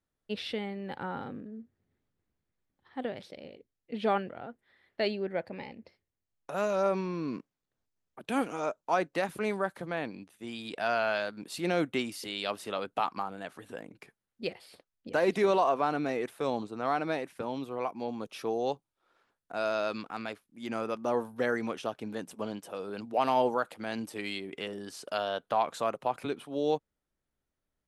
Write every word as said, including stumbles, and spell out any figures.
um how do I say it? Genre that you would recommend? Um, I don't know. I definitely recommend the um. So you know D C, obviously, like with Batman and everything. Yes. They Yes. do a lot of animated films, and their animated films are a lot more mature. Um, and they, you know, they're, they're very much like Invincible in tone. And one I'll recommend to you is uh, Dark Side Apocalypse War.